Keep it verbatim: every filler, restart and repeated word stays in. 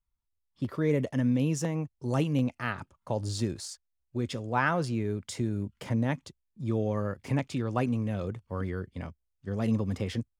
he created an amazing Lightning app called Zeus, which allows you to connect your connect to your Lightning node or your, you know, your Lightning implementation